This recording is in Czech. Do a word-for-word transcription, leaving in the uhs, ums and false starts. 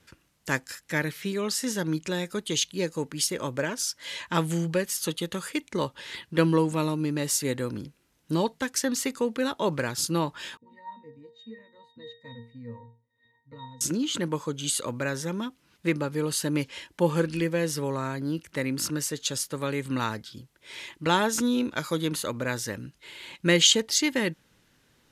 Tak Garfiol si zamítla jako těžký a koupíš si obraz? A vůbec, co tě to chytlo? Domlouvalo mi mé svědomí. No, tak jsem si koupila obraz, no. Udělá mi větší radost než Garfiol. Blázníš nebo chodíš s obrazama? Vybavilo se mi pohrdlivé zvolání, kterým jsme se častovali v mládí. Blázním a chodím s obrazem. Mé šetřivé